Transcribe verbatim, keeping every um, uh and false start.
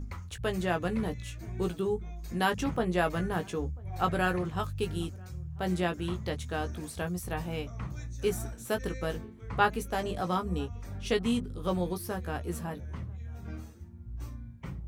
पंजाबन नच उर्दू नाचो पंजाबन नाचो अबरारुल हक के गीत पंजाबी टच का दूसरा मिसरा है। इस सत्र पर पाकिस्तानी अवाम ने शदीद गम-ओ-गुस्सा का इजहार